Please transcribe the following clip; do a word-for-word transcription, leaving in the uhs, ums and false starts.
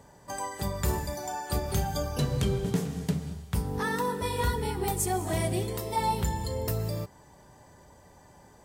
Ame, ame, when's your wedding day?